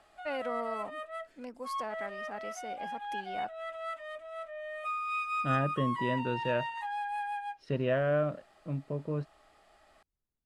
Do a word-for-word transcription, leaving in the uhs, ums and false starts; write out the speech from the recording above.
pero me gusta realizar ese, esa actividad. Ah, te entiendo, o sea, sería un poco